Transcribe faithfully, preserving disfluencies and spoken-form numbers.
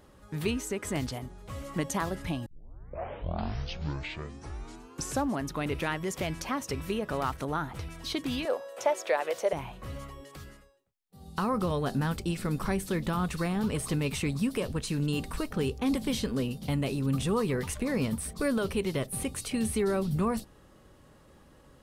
V six engine, metallic paint. Someone's going to drive this fantastic vehicle off the lot. Should be you. Test drive it today. Our goal at Mount Ephraim Chrysler Dodge Ram is to make sure you get what you need quickly and efficiently, and that you enjoy your experience. We're located at six two zero North